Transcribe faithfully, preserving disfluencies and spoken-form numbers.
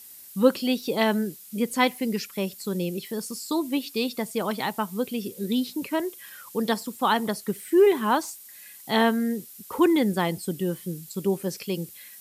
wirklich, ähm, dir Zeit für 'n Gespräch zu nehmen. Ich finde, es ist so wichtig, dass ihr euch einfach wirklich riechen könnt und dass du vor allem das Gefühl hast, ähm, Kundin sein zu dürfen, so doof es klingt.